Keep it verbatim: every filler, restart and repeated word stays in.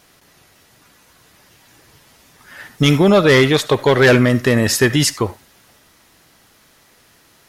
Ninguno de ellos tocó realmente en este disco.